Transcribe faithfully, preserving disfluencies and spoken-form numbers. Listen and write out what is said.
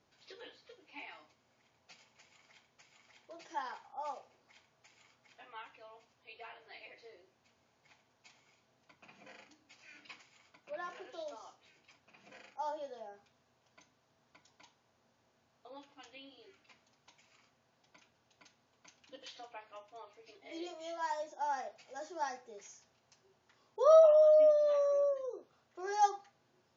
Stupid, stupid cow. What cow? Oh. And Michael, he died in the air too. What I put those? Stopped. Oh, here they are. I lost my dinghy. Put the stuff back off on a freaking edge. You didn't realize? Alright, let's write this. Woo! For real?